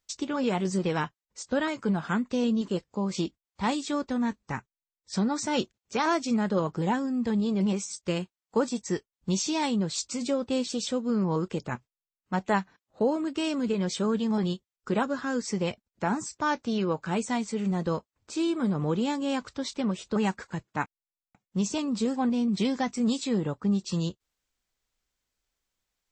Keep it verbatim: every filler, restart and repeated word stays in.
シティロイヤルズでは、ストライクの判定に激高し、退場となった。その際、ジャージなどをグラウンドに脱げ捨て、後日、に試合の出場停止処分を受けた。また、ホームゲームでの勝利後に、クラブハウスでダンスパーティーを開催するなど、チームの盛り上げ役としても一役買った。にせんじゅうごねんじゅうがつにじゅうろくにちに、